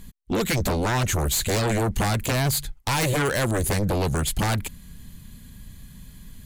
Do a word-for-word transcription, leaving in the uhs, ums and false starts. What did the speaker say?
Looking to launch or scale your podcast? I Hear Everything delivers podcast